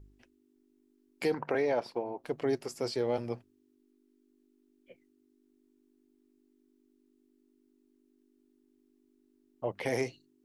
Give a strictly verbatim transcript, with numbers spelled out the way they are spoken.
¿Qué empleas o qué proyecto estás llevando? Ok.